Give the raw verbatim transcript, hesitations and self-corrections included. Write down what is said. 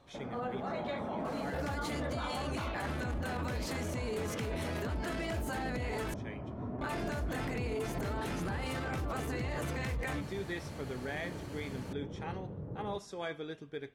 We do this for the red, green and blue channel, and also I have a little bit of